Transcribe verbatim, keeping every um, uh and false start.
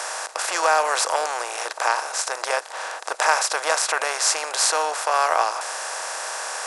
A few hours only had passed, and yet the past of yesterday seemed so far off.